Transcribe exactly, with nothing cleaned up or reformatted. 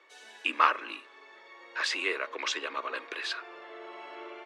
y Marley. Así era como se llamaba la empresa.